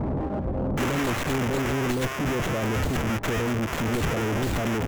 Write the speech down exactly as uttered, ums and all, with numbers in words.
Messi del Messi del Messi del Messi